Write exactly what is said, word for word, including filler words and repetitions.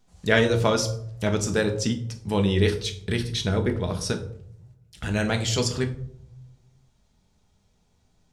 Ja, jedenfalls, eben zu dieser Zeit, wo ich richtig, richtig schnell bin gewachsen, habe ich dann manchmal schon so ein bisschen